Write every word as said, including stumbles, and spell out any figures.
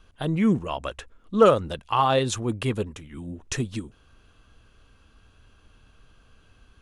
And you, Robert, learn that eyes were given to you to use.